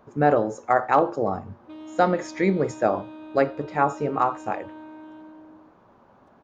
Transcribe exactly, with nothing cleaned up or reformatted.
metals are alkaline, some extremely so, like potassium oxide.